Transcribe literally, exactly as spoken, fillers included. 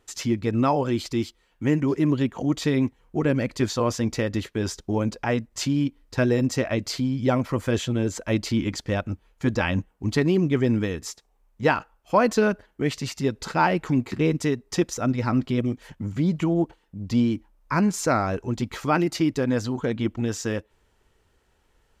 ist hier genau richtig, wenn du im Recruiting oder im Active Sourcing tätig bist und I T-Talente, I T-Young Professionals, I T-Experten für dein Unternehmen gewinnen willst. Ja, heute möchte ich dir drei konkrete Tipps an die Hand geben, wie du die Anzahl und die Qualität deiner Suchergebnisse